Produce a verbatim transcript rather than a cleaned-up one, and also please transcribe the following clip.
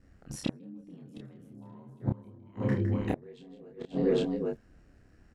Starting with the instrument originally with